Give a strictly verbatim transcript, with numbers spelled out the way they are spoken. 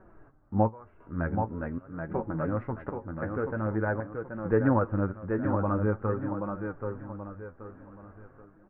magas, meg, mag, meg, meg, sok, meg nagyon sok sok, meg megtöltene a világon, de nyolcvan, de nyolcvan azért az, nyolcvan azért az, nyolcvan azért az, nyolcvan azért az.